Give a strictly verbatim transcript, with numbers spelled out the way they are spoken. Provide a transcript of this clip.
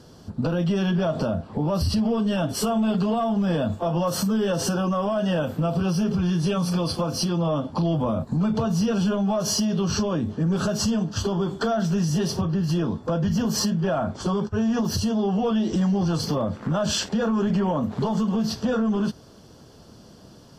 Дорогие ребята, у вас сегодня самые главные областные соревнования на призы президентского спортивного клуба. Мы поддерживаем вас всей душой, и мы хотим, чтобы каждый здесь победил. Победил себя, чтобы проявил силу воли и мужества. Наш первый регион должен быть первым